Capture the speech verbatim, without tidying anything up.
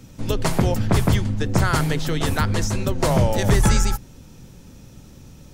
looking for. Give you the time, make sure you're not missing the road. If it's easy